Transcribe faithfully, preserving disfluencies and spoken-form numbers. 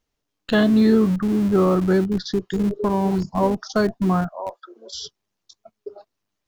Can you do your babysitting from outside my office?